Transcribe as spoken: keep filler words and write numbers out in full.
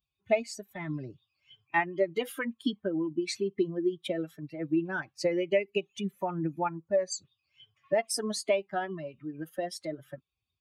place the family. And a different keeper will be sleeping with each elephant every night, so they don't get too fond of one person. That's a mistake I made with the first elephant.